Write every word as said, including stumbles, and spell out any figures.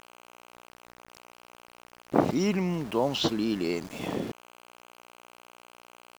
фильм дом с лилиями.